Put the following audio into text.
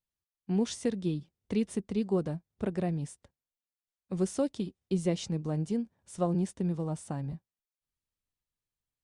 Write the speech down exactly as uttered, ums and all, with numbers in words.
Муж Сергей, тридцать три года, программист. Высокий, изящный блондин с волнистыми волосами.